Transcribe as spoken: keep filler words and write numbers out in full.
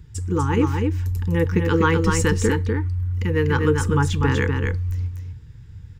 live. live. I'm going to click Align to Center, and then that looks much better.